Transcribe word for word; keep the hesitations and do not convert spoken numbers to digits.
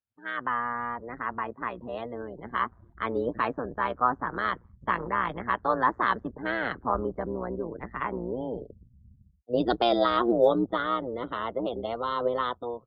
ห้าบาทนะคะใบไผ่แท้เลยนะคะอันนี้ใครสนใจก็สามารถสั่งได้นะคะต้นละสามสิบห้าพอมีจำนวนอยู่นะคะอันนี้อันนี้จะเป็นลาหูอมจันทร์นะคะจะเห็นได้ว่าเวลาโต